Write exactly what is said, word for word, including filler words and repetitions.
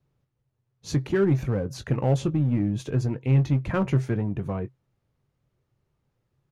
Security threads can also be used as an anti-counterfeiting device.